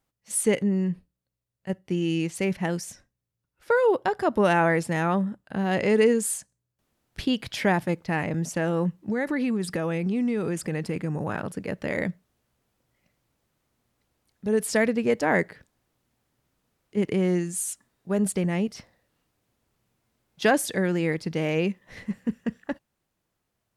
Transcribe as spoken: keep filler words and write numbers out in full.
sitting at the safe house for a couple hours now. Uh, it is peak traffic time, so wherever he was going, you knew it was going to take him a while to get there. But it started to get dark. It is Wednesday night. Just earlier today,